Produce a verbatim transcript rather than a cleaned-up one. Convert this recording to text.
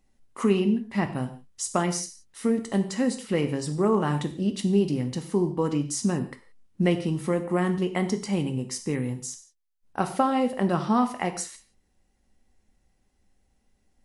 Cream, pepper, spice, fruit and toast flavors roll out of each medium to full-bodied smoke, making for a grandly entertaining experience. A five and a half x